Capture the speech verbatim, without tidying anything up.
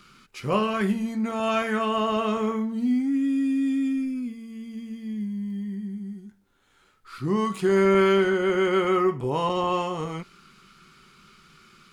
چاهینایامی شکر بان